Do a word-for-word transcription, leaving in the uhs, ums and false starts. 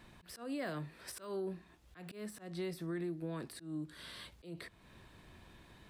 So, yeah. So, I guess I just really want to encourage